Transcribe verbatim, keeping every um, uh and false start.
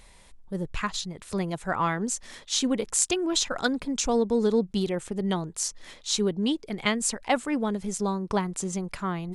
With a passionate fling of her arms, she would extinguish her uncontrollable little beater for the nonce. She would meet and answer every one of his long glances in kind,